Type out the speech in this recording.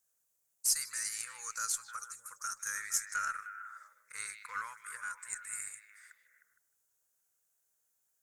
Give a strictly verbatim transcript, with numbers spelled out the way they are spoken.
Sí, Medellín y Bogotá son parte importante de visitar eh, Colombia. Tiene